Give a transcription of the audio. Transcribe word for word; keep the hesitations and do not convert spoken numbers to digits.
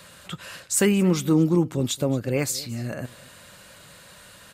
Saímos de um grupo onde estão a Grécia,